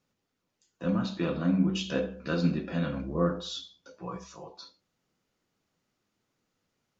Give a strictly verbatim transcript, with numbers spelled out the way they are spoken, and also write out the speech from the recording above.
There must be a language that doesn't depend on words, the boy thought.